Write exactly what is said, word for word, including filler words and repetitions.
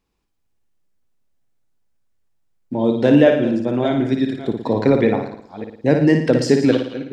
ما هو ده اللعب بالنسبه ان هو يعمل فيديو تيك توك، هو كده بيلعب. يا ابني انت مسك لك